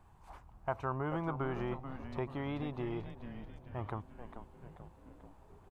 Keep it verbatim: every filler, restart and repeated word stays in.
After removing the bougie, take your E D D and confirm.